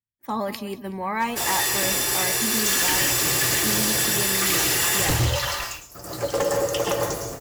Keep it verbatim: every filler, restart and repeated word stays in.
mythology, the Moirite at birth are accompanied by Elysian, yeah.